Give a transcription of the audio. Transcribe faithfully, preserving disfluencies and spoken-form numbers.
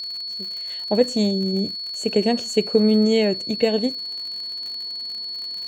Qui en fait, il c'est quelqu'un qui sait communier, heu, hyper vite.